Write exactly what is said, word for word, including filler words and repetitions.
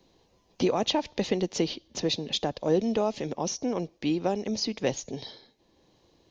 Die Ortschaft befindet sich zwischen Stadt Oldendorf im Osten und Bevern im Südwesten.